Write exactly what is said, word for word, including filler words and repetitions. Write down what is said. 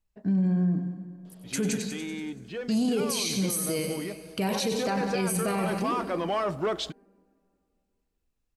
Hmm, çocuk iyi yetişmesi, gerçekten ezber değil.